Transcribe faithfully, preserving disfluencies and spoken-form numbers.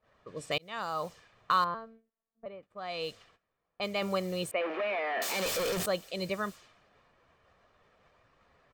We'll say no. Um, but it's like, and then when we say where, and it, it's like in a different